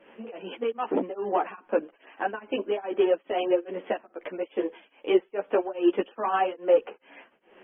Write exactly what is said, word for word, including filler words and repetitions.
they must know what happened. And I think the idea of saying they're going to set up a commission is just a way to try and make